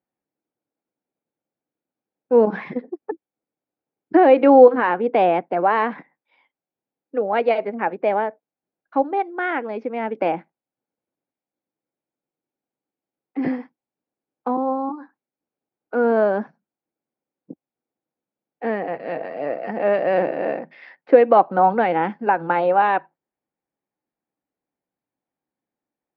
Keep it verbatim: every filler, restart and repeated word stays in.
โอ้ เคยดูค่ะพี่แต่แต่ว่าหนูอะอยากจะถามพี่แต่ว่าเขาแม่นมากเลยใช่ไหมคะพี่แต่อ๋อเออเออเออเออเออเออเออเออช่วยบอกน้องหน่อยนะหลังไมค์ว่า